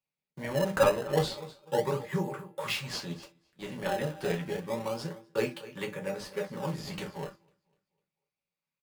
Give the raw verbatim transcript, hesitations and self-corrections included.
میون کلہٕ اوس اوٚبُر ہیوٚر خوشی سۭتۍ ییٚلہِ میانٮ۪ن طٲلبہِ علمو منٛزٕ أکۍ لِنکڈِنس پٮ۪ٹھ میون ذِکر کوٚر